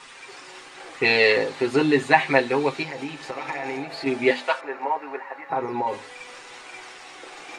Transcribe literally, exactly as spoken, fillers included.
في في ظل الزحمه اللي هو فيها دي بصراحه، يعني نفسي بيشتاق للماضي والحديث عن الماضي.